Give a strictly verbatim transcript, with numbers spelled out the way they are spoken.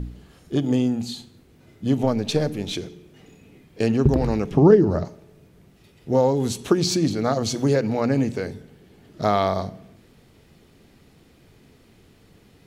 it means you've won the championship and you're going on the parade route. Well, it was preseason. Obviously, we hadn't won anything. Uh,